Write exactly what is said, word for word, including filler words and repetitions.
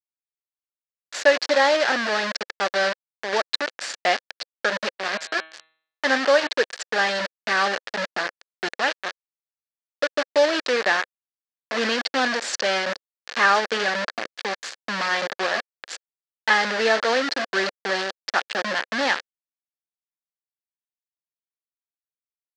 So today I'm going to cover what to expect from hypnosis, and I'm going to explain how it can help with weight loss. But before we do that, we need to understand how the unconscious mind works, and we are going to briefly touch on that now.